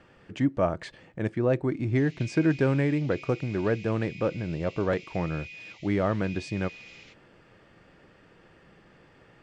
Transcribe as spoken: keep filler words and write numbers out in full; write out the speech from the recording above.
Jukebox. And if you like what you hear, consider donating by clicking the red donate button in the upper right corner. We are Mendocino.